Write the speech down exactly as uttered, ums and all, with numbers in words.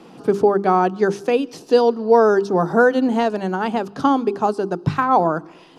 before God. Your faith-filled words were heard in heaven, and I have come because of the power